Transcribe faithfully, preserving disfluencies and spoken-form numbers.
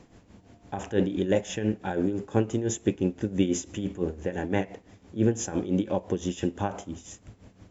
After the election, I will continue speaking to these people that I met, even some in the opposition parties.